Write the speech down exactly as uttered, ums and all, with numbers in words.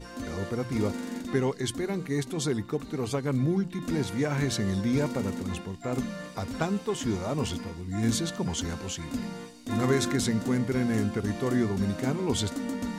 operativa, pero esperan que estos helicópteros hagan múltiples viajes en el día para transportar a tantos ciudadanos estadounidenses como sea posible. Una vez que se encuentren en territorio dominicano, los